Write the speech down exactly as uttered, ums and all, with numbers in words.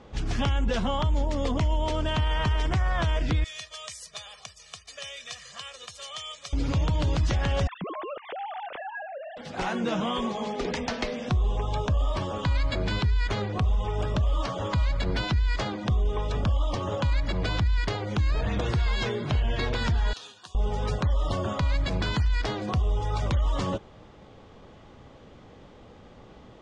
خنده هامون انرژی مثبت بین هر دو تامون رو کرد خنده هامون